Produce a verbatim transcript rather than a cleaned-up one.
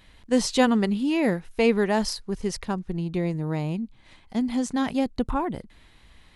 This gentleman here favored us with his company during the rain, and has not yet departed."